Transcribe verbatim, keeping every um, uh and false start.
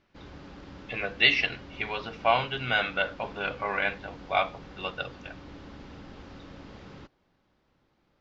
In addition, he was a founding member of the Oriental Club of Philadelphia.